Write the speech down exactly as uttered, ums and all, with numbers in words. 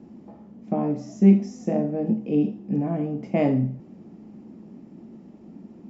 five, six, seven, eight, nine, ten.